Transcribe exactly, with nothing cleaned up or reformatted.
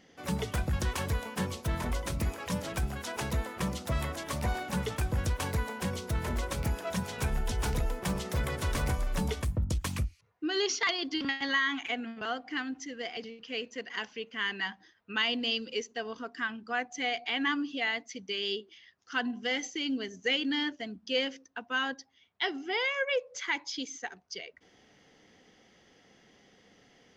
Dumelang and welcome to the Educated Africana. My name is Tebogo Kangote and I'm here today conversing with Zainath and Gift about a very touchy subject.